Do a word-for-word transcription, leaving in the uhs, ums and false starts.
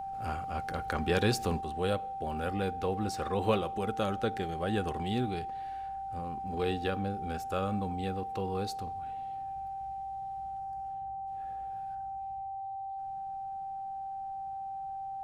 a, a, a cambiar esto, pues voy a ponerle doble cerrojo a la puerta ahorita que me vaya a dormir, güey. Uh, güey, ya me, me está dando miedo todo esto, güey.